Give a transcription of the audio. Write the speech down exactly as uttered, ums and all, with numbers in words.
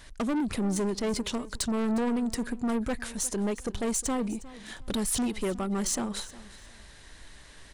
A woman comes in at eight o'clock tomorrow morning to cook my breakfast and make the place tidy, but I sleep here by myself.